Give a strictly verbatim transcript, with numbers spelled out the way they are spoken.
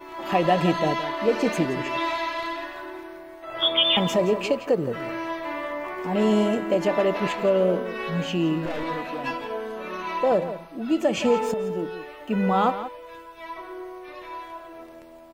फायदा घेतात याचीच ही गोष्ट. माणसा एक शेतकरी होता आणि त्याच्याकडे पुष्कळ म्हशी होत्या. तर उगीच अशी एक समजूत की माग